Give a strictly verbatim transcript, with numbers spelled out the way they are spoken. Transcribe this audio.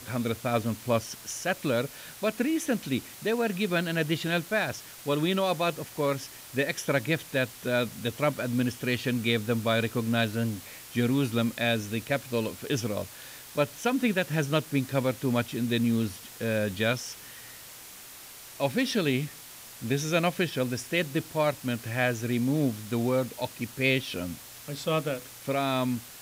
one hundred thousand plus settler, but recently they were given an additional pass. Well, we know about, of course, the extra gift that uh, the Trump administration gave them by recognizing Jerusalem as the capital of Israel. But something that has not been covered too much in the news, uh, Jess, officially, this is an official, the State Department has removed the word occupation. I saw that. From